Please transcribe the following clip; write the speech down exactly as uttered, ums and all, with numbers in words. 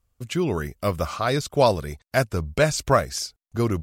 Jewelry of the highest quality at the best price. Go to